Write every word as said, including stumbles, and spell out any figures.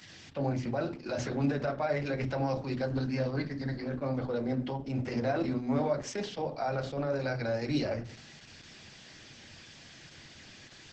municipal. La segunda etapa es la que estamos adjudicando el día de hoy, que tiene que ver con el mejoramiento integral y un nuevo acceso a la zona de las graderías.